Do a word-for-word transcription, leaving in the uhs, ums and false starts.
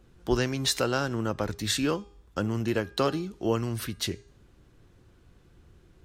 Podem instal·lar en una partició, en un directori o en un fitxer.